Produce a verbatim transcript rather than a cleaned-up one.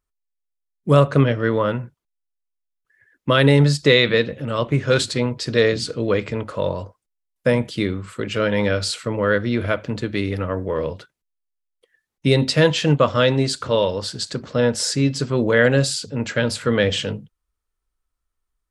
Welcome, everyone. My name is David, and I'll be hosting today's Awaken Call. Thank you for joining us from wherever you happen to be in our world. The intention behind these calls is to plant seeds of awareness and transformation